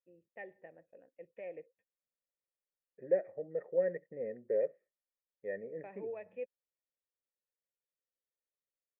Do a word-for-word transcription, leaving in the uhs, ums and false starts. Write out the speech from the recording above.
الثالثة مثلا الثالث. لا هم اخوان اثنين بس، يعني انت فهو كده